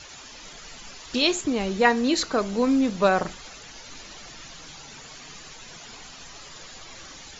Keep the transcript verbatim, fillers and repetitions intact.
песня я мишка гумми бер